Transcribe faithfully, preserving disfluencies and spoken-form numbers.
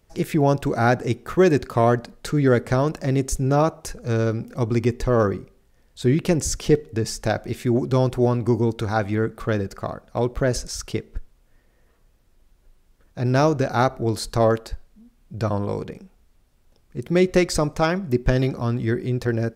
if you want to add a credit card to your account and it's not um, obligatory. So you can skip this step if you don't want Google to have your credit card. I'll press skip. And now the app will start downloading. It may take some time depending on your internet